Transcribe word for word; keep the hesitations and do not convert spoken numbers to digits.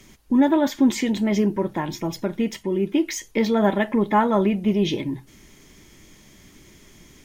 Una de les funcions més importants dels partits polítics és la de reclutar l'elit dirigent.